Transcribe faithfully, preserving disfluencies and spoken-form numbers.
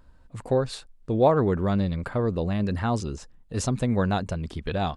Of course, the water would run in and cover the land and houses. It's something we're not done to keep it out.